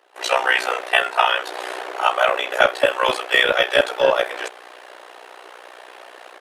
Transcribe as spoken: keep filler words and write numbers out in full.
for some reason ten times. Um, I don't need to have ten rows of data identical. I can just